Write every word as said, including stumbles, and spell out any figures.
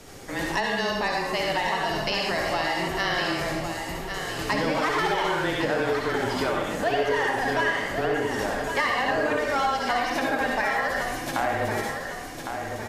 I don't know if I would say that I have a favorite one. Um, I you know what? You don't want to make the other experience jealous. Well, yeah, it's fun. Yeah, I know. We're wondering where all the colors come from in fireworks. I